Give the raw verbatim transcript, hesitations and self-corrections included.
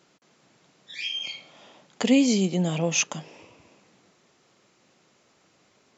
крейзи единорожка